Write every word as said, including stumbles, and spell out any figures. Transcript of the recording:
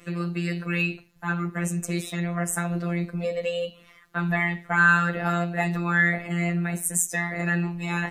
it will be a great um, representation of our Salvadoran community. I'm very proud of Edward and my sister and Anubia